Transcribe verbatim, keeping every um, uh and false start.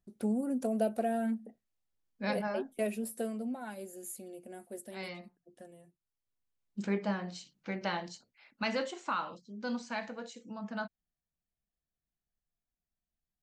futuro, então dá pra é, ir Aham. se ajustando mais, assim, né? Que não é uma coisa tão É, imediata, né? verdade, verdade. Mas eu te falo, tudo dando certo, eu vou te mantendo